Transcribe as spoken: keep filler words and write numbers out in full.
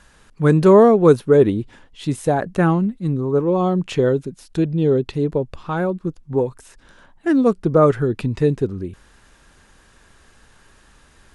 When Dora was ready, she sat down in the little armchair that stood near a table piled with books, and looked about her contentedly.